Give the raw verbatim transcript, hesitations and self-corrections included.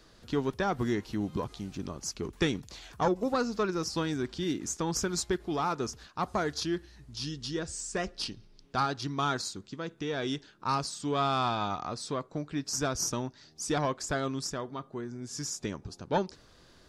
que eu vou até abrir aqui o bloquinho de notas que eu tenho. Algumas atualizações aqui estão sendo especuladas a partir de dia sete, tá, de março, que vai ter aí a sua, a sua concretização se a Rockstar anunciar alguma coisa nesses tempos, tá bom?